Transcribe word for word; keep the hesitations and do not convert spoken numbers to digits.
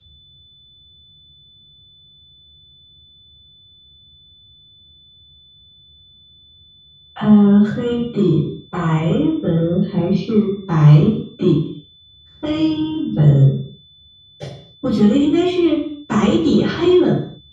呃，黑底白纹还是白底黑纹？我觉得应该是白底黑纹。